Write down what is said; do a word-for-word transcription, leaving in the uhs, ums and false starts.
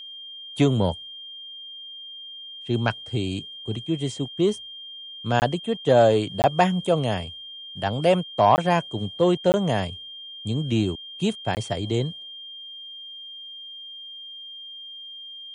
Chương một. Sự mặc thị của Đức Chúa Giêsu Christ mà Đức Chúa Trời đã ban cho Ngài, đặng đem tỏ ra cùng tôi tớ Ngài những điều kiếp phải xảy đến.